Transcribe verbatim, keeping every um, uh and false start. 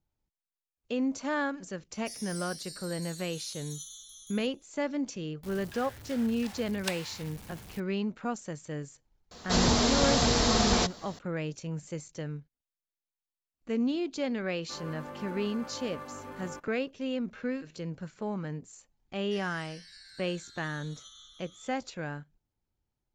In terms of technological innovation, Mate seventy will adopt a new generation of Kirin processors and the purest Kunming operating system. The new generation of Kirin chips has greatly improved in performance, A I, baseband, et cetera.